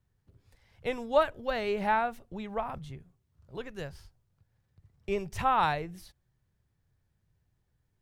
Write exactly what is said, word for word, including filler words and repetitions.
In what way have we robbed you? Look at this. In tithes